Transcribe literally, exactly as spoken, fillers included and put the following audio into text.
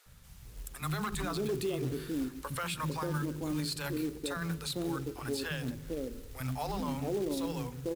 In November two thousand fifteen, professional climber Willie Steck turned the sport on its head when all alone, solo,